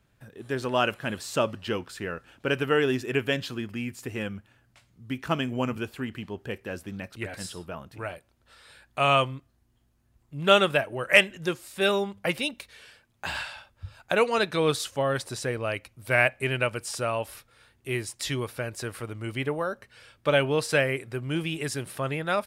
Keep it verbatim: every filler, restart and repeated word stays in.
There's a lot of kind of sub-jokes here. But at the very least, it eventually leads to him becoming one of the three people picked as the next yes. potential Valentino. Right. Um, none of that worked. And the film, I think, I don't want to go as far as to say like that in and of itself is too offensive for the movie to work. But I will say the movie isn't funny enough